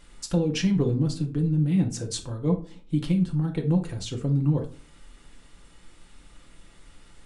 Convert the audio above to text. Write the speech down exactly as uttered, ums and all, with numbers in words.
His fellow chamberlain must have been the man, said Spargo. He came to Market Milcaster from the north.